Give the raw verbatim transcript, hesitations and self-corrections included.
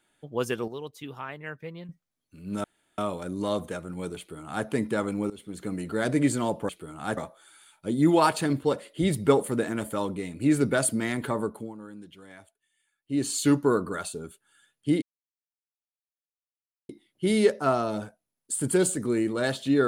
Was it a little too high in your opinion? No, no I love Devin Witherspoon. I think Devin Witherspoon is going to be great. I think he's an all-pro. I, uh, you watch him play. He's built for the N F L game. He's the best man cover corner in the draft. He is super aggressive. He, he uh, statistically last year,